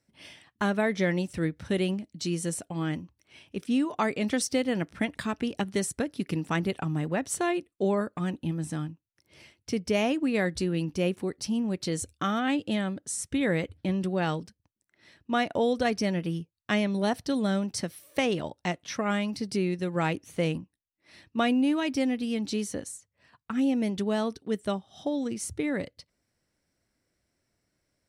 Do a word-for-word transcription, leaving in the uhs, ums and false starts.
of our journey through putting Jesus on. If you are interested in a print copy of this book, you can find it on my website or on Amazon. Today we are doing day fourteen, which is I am Spirit indwelled. My old identity, I am left alone to fail at trying to do the right thing. My new identity in Jesus, I am indwelled with the Holy Spirit.